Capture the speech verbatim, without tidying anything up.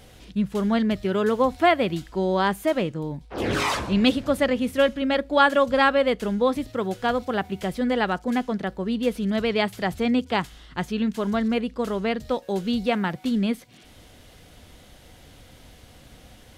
informó el meteorólogo Federico Acevedo. En México se registró el primer cuadro grave de trombosis provocado por la aplicación de la vacuna contra COVID diecinueve de AstraZeneca. Así lo informó el médico Roberto Ovilla Martínez,